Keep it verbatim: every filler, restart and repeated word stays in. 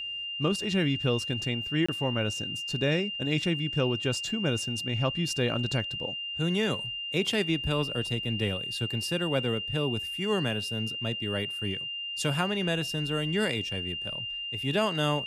Most H I V pills contain three or four medicines. Today, an H I V pill with just two medicines may help you stay undetectable. Who knew? H I V pills are taken daily, so consider whether a pill with fewer medicines might be right for you. So how many medicines are in your H I V pill? If you don't know,